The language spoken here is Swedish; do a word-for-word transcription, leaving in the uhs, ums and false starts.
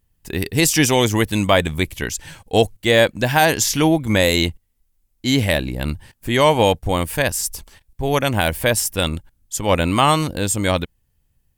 History is always written by the victors. Och eh, det här slog mig i helgen, för jag var på en fest. På den här festen så var det en man eh, som jag hade